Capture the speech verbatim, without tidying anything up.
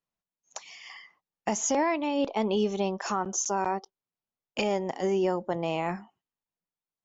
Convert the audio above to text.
A serenade and evening concert in the open air.